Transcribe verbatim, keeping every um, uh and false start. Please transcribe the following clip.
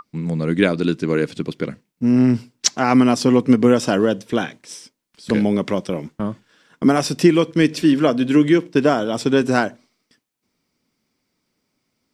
Mona, du grävde lite i vad det är för typ av spelare. Mm. Ja, men alltså låt mig börja så här, red flags. Som okay. många pratar om. Ja. Ja, men alltså tillåt mig tvivla. Du drog ju upp det där. Alltså det här.